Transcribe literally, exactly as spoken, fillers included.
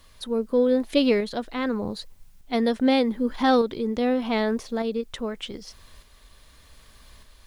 were golden figures of animals and of men who held in their hands lighted torches.